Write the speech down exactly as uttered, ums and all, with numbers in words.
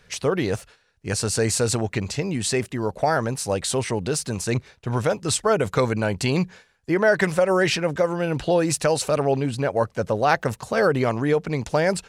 thirtieth. The S S A says it will continue safety requirements like social distancing to prevent the spread of COVID nineteen. The American Federation of Government Employees tells Federal News Network that the lack of clarity on reopening plans